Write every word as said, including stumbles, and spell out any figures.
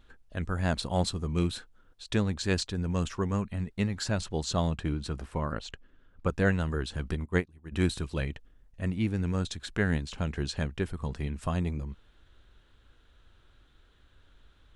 and perhaps also the moose, still exist in the most remote and inaccessible solitudes of the forest, but their numbers have been greatly reduced of late, and even the most experienced hunters have difficulty in finding them.